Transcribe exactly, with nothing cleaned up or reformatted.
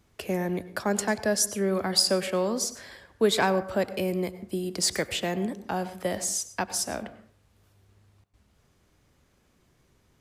can contact us through our socials, which I will put in the description of this episode.